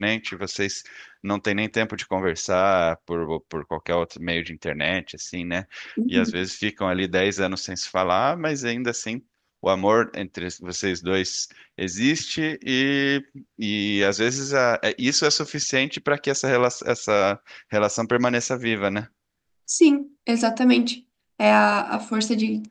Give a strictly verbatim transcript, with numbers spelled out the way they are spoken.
continente, vocês não têm nem tempo de conversar por, por qualquer outro meio de internet, assim, né? E às Uhum. vezes ficam ali dez anos sem se falar, mas ainda assim o amor entre vocês dois existe e, e às vezes a- é- isso é suficiente para que essa, rela- essa relação permaneça viva, né? Sim, exatamente. É a, a força de